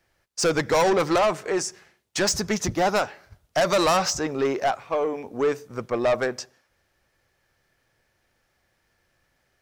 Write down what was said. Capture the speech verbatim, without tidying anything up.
So the goal of love is just to be together, everlastingly at home with the beloved.